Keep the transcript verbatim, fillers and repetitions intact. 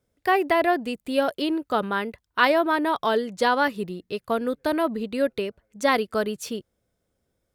ଆଲ୍-କାଏଦାର ଦ୍ୱିତୀୟ in command Ayman all-Zawahiri ଏକ ନୂତନ ଭିଡିଓ ଟେପ୍ ଜାରି କରିଛି ।